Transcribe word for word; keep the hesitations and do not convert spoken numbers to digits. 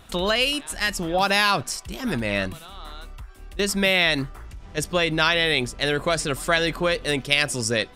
Slate, that's one out. Damn it, man. This man has played nine innings and then requested a friendly quit and then cancels it.